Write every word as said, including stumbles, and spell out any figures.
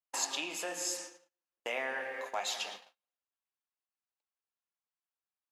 asked Jesus their question.